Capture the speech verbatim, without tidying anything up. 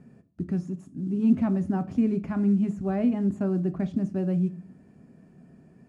because it's, the income is now clearly coming his way, and so the question is whether he